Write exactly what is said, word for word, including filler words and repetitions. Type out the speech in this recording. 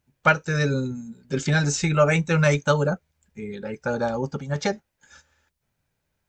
parte del, del final del siglo veinte en una dictadura, eh, la dictadura de Augusto Pinochet.